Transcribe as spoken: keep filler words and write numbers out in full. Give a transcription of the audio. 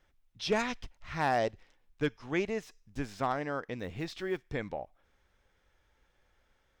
Jack had the greatest designer in the history of pinball